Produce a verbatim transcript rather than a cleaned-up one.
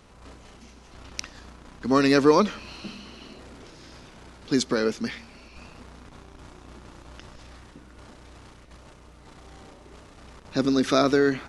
Good morning, everyone. Please pray with me. Heavenly Father,